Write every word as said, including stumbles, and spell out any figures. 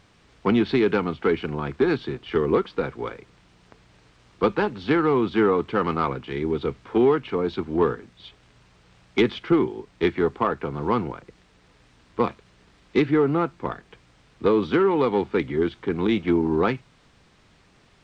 When you see a demonstration like this, it sure looks that way. But that zero zero terminology was a poor choice of words. It's true if you're parked on the runway. But if you're not parked, those zero level figures can lead you right